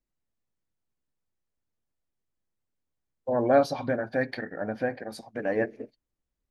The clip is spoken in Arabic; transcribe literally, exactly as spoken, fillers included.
والله يا صاحبي، انا فاكر انا فاكر يا صاحبي الايام دي.